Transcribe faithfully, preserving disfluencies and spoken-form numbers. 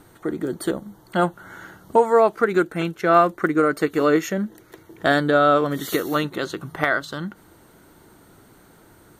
pretty good too. Now, overall, pretty good paint job, pretty good articulation. And uh, let me just get Link as a comparison.